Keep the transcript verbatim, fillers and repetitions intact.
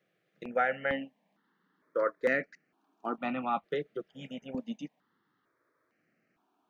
environment dot gate और मैंने वहाँ पे जो की दी थी वो दी थी